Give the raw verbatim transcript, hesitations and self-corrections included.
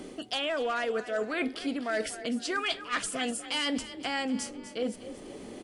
A R Y with our weird cutie marks and German accents and, and, it's...